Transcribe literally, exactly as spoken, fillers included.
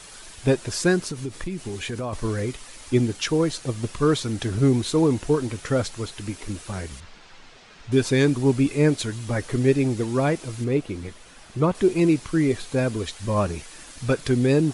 that the sense of the people should operate in the choice of the person to whom so important a trust was to be confided. This end will be answered by committing the right of making it, not to any pre-established body, but to men